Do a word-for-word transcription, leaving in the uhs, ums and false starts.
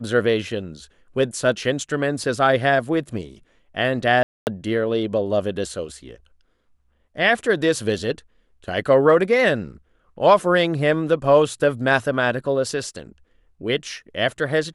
observations with such instruments as I have with me, and as a dearly beloved associate. After this visit, Tycho wrote again, offering him the post of mathematical assistant, which, after hesitation,